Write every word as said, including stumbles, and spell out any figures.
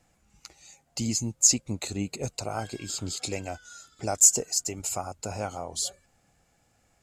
Diesen Zickenkrieg ertrage ich nicht länger, platzte es dem Vater heraus.